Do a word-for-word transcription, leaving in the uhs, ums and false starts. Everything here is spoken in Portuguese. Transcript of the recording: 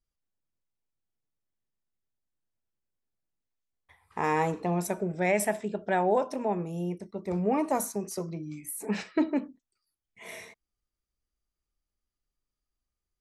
Ah, então essa conversa fica para outro momento, porque eu tenho muito assunto sobre isso.